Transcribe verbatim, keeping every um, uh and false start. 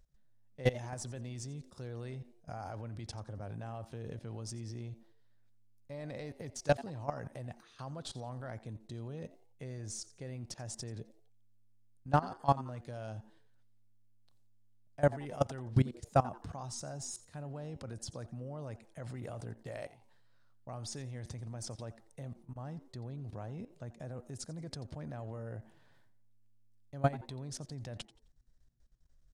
It hasn't been easy, clearly. Uh, I wouldn't be talking about it now if it, if it was easy. And it, it's definitely hard. And how much longer I can do it is getting tested, not on like a every other week thought process kind of way, but it's like more like every other day, where I'm sitting here thinking to myself, like, am I doing right? Like, I don't, it's going to get to a point now where, am I doing something that